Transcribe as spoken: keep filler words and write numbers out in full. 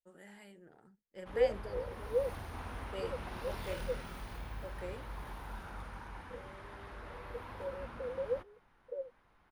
Ay, no. Es B entonces. B. Ok. Ok.